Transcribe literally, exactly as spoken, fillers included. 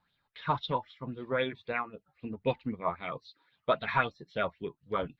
cut off from the road down at, from the bottom of our house, but the house itself won't